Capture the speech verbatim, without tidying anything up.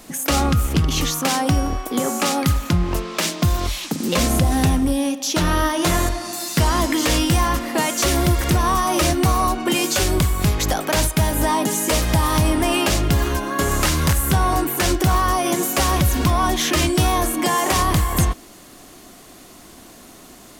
слов ищешь свою любовь, не замечая, как же я хочу к твоему плечу, чтоб рассказать все тайны. Солнцем твоим стать, больше не сгорать.